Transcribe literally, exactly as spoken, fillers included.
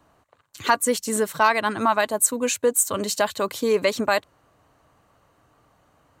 hat sich diese Frage dann immer weiter zugespitzt und ich dachte, okay, welchen Beitrag